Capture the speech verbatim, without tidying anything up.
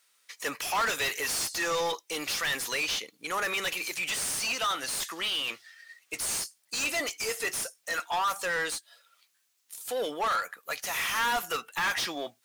then part of it is still in translation. You know what I mean? Like if you just see it on the screen, it's even if it's an author's full work, like to have the actual